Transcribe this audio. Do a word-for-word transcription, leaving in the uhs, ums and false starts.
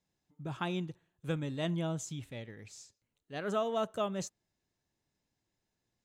behind the Millennial Seafarers. Let us all welcome Mister